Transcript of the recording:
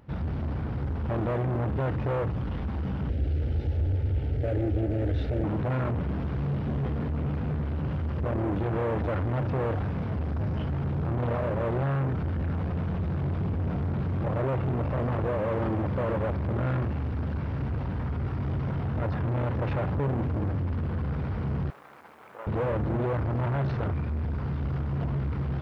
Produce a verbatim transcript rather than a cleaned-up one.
من در این مدت که در این بیمارستان بودم و موجب زحمت همه آقایان و حالا که میخوام از آقایان مفارقت کنم از همه تشکر میکنم دعاگوی همه هستم.